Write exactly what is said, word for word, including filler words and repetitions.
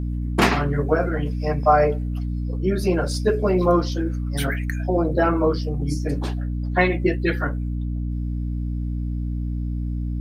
on your weathering, and by using a stippling motion and a pulling down motion, you can kind of get different